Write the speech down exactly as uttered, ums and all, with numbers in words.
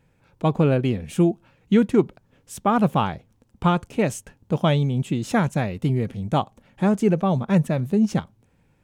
包括了脸书、YouTube、Spotify、Podcast， 都欢迎您去下载订阅频道，还要记得帮我们按赞分享。